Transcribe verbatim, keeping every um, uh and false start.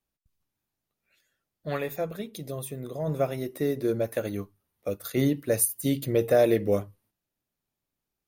On les fabrique dans une grande variété de matériaux: poterie, plastique, métal et bois.